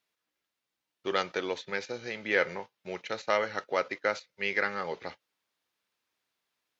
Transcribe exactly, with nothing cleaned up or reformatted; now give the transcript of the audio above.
Durante los meses de invierno, muchas aves acuáticas migran a otras zonas.